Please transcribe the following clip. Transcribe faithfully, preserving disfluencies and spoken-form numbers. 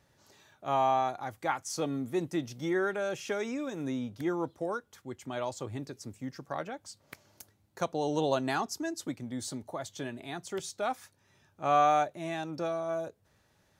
Uh, I've got some vintage gear to show you in the gear report, which might also hint at some future projects. A couple of little announcements. We can do some question and answer stuff. Uh, and uh,